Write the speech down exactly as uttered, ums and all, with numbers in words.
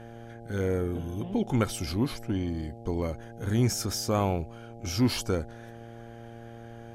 uh, pelo comércio justo e pela reinserção justa